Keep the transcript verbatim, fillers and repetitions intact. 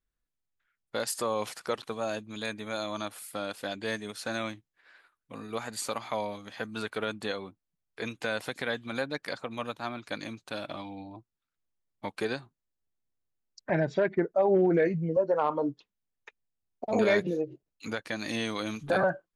فاسطى افتكرت بقى عيد ميلادي بقى وانا في في اعدادي وثانوي. والواحد الصراحة بيحب الذكريات دي قوي. انت فاكر عيد ميلادك اخر مرة اتعمل كان امتى او او كده؟ انا فاكر اول عيد ميلاد انا عملته. اول ده عيد ميلاد ده كان ايه وامتى؟ ده